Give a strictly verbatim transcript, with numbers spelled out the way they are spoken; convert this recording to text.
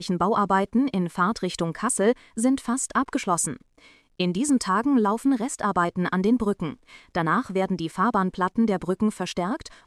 Bauarbeiten in Fahrtrichtung Kassel sind fast abgeschlossen. In diesen Tagen laufen Restarbeiten an den Brücken. Danach werden die Fahrbahnplatten der Brücken verstärkt